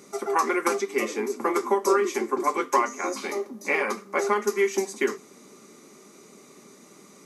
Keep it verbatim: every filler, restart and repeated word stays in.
Department of Education, from the Corporation for Public Broadcasting, and by contributions to